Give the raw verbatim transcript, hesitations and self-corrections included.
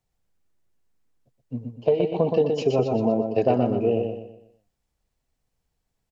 K 콘텐츠가 정말 대단한 게